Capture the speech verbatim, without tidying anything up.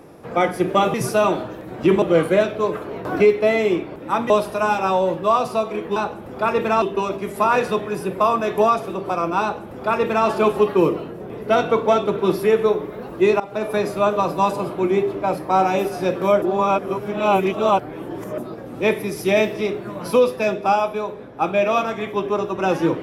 participando de um evento que tem a mostrar ao nosso agricultor, calibrar o futuro, que faz o principal negócio do Paraná, calibrar o seu futuro. Tanto quanto possível, ir aperfeiçoando as nossas políticas para esse setor, eficiente, sustentável, a melhor agricultura do Brasil.